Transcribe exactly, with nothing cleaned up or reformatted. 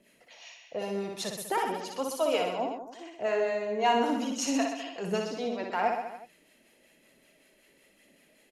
Ym, przedstawić po swojemu, yy, mianowicie zacznijmy tak